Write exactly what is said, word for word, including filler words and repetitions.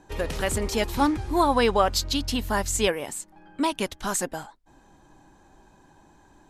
Wird präsentiert von Huawei Watch G T fünf Series. Make it possible.